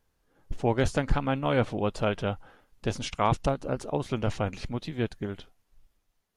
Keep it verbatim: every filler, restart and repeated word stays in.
Vorgestern kam ein neuer Verurteilter, dessen Straftat als ausländerfeindlich motiviert gilt.